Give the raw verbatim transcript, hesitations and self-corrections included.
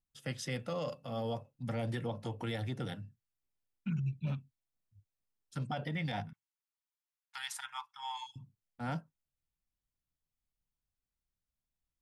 Fiksi itu eh, wak- berlanjut waktu kuliah gitu kan. Sempat ini nggak tulisan waktu. Hah?